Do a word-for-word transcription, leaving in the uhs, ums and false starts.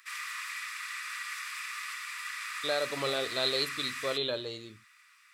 Claro, como la, la ley espiritual y la ley